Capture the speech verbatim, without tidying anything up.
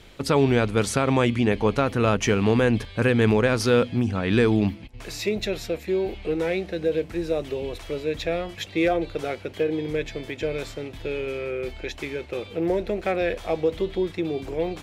Fața unui adversar mai bine cotat la acel moment, rememorează Mihai Leu. Sincer să fiu, înainte de repriza a douăsprezecea, știam că dacă termin meciul în picioare sunt câștigător. În momentul în care a bătut ultimul gong,